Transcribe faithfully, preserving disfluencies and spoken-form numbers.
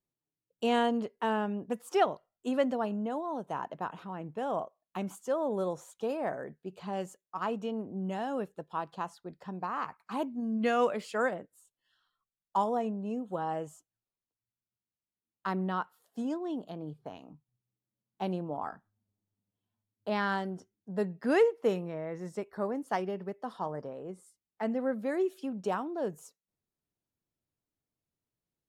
And, um, but still, even though I know all of that about how I'm built, I'm still a little scared because I didn't know if the podcast would come back. I had no assurance. All I knew was I'm not feeling anything anymore. And the good thing is, is it coincided with the holidays and there were very few downloads